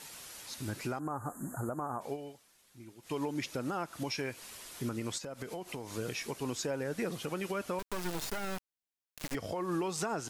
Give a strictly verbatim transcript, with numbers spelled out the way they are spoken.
זאת אומרת, למה, למה האור מהירותו לא משתנה, כמו שאם אני נוסע באוטו ויש אוטו נוסע לידי, אז עכשיו אני רואה את האוטו הזה נוסע כביכול לא זז,